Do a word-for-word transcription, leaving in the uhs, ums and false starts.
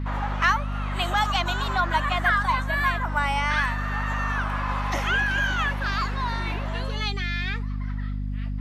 เอ้าในเมื่อแกไม่มีนมแล้วแกจะใส่เสื้อในทำไมอ่ะ